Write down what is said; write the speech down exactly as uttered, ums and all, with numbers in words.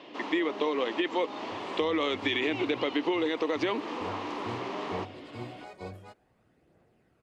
Todos los equipos, todos los dirigentes de Papi Fútbol en esta ocasión.